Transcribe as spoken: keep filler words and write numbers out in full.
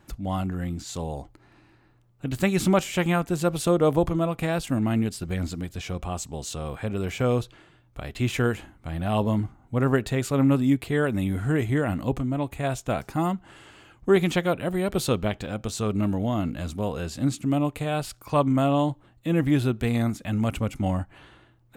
Wandering Soul. I'd like to thank you so much for checking out this episode of Open Metal Cast and remind you it's the bands that make the show possible. So head to their shows, buy a t-shirt, buy an album, whatever it takes. Let them know that you care and that you heard it here on open metal cast dot com, where you can check out every episode back to episode number one, as well as instrumental casts, club metal, interviews with bands, and much, much more.